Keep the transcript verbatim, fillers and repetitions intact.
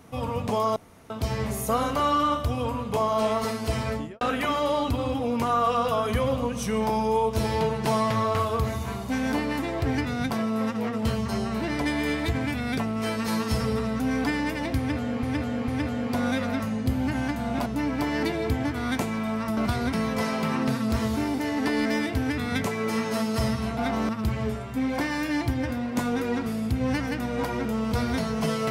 Kurban, sana kurban, yar yoluna yolcu kurban.